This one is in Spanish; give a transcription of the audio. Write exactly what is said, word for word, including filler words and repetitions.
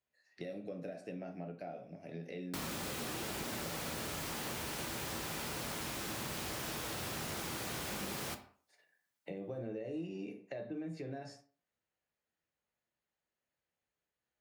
Y hay un contraste más marcado, ¿no? El, el... Eh, bueno, de ahí, tú mencionas